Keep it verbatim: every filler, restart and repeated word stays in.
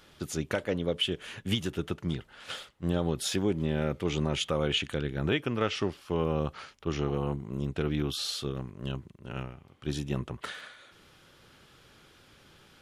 и как они вообще видят этот мир. Вот. Сегодня тоже наш товарищ и коллега Андрей Кондрашов, тоже интервью с президентом.